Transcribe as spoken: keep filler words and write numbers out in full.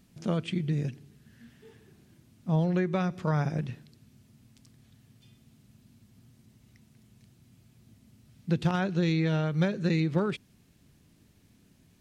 Thought you did. Only by pride. The, the, uh, the verse